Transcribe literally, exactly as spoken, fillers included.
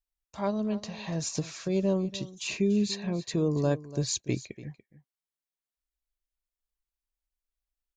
Parliament has the freedom to choose how to elect the Speaker.